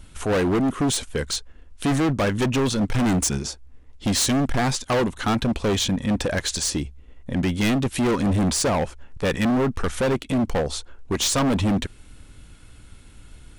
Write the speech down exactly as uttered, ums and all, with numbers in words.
for a wooden crucifix, fevered by vigils and penances, he soon passed out of contemplation into ecstasy, and began to feel in himself that inward prophetic impulse which summoned him to